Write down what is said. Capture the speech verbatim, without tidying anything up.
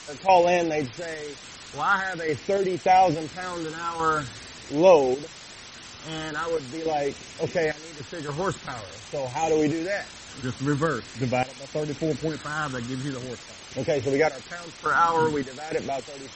or call in, they'd say, well, I have a thirty thousand pound an hour load, and I would be like, okay, I need to figure horsepower. So how do we do that? Just reverse. Divide it by thirty-four point five. That gives you the horsepower. Okay, so we got our pounds per hour. We divide it by thirty-four.